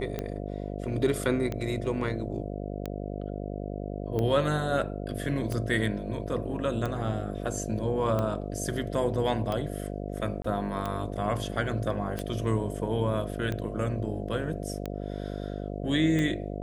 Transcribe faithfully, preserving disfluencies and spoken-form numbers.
في المدير الفني الجديد اللي هم هيجيبوه؟ هو انا في نقطتين. النقطه الاولى اللي انا حاسس ان هو السي في بتاعه طبعا ضعيف، فانت ما تعرفش حاجه، انت ما عرفتوش غيره، فهو فرقه اورلاندو بايرتس. و